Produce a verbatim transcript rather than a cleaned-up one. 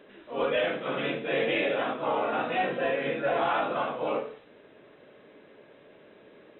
Och dem som inte redan talar med sig vill det alla folk.